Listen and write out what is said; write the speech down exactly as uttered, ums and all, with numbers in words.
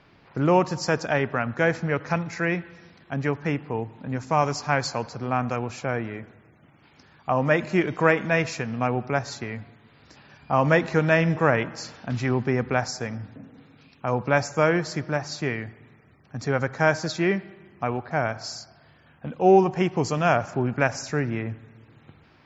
The Lord had said to Abraham, "Go from your country and your people and your father's household to the land I will show you. I will make you a great nation and I will bless you. I will make your name great and you will be a blessing. I will bless those who bless you, and whoever curses you, I will curse. And all the peoples on earth will be blessed through you.